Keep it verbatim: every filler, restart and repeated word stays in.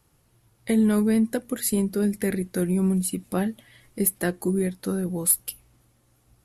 El noventa por ciento del territorio municipal está cubierto de bosque.